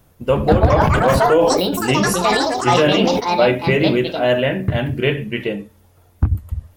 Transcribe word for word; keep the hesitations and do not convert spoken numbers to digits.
The port of Roscoff links returning by ferry with Ireland and Great Britain.